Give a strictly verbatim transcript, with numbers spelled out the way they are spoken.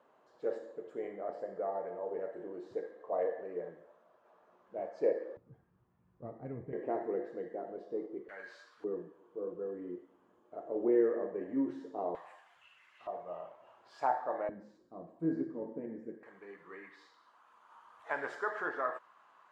just between us and God, and all we have to do is sit quietly and that's it. Well, I don't think Catholics make that mistake because we're, we're very uh, aware of the use of, of uh, sacraments, of physical things that convey grace. And the scriptures are